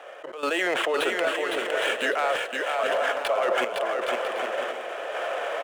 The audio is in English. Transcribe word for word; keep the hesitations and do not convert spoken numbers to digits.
Leaving for today, you have, you have to open, to open.